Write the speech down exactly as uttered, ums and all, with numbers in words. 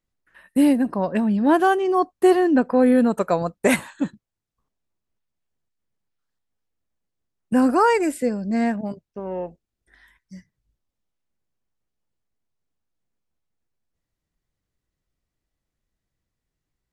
ねえ、なんか、でも未だに乗ってるんだ、こういうのとか思って。長いですよね、本当。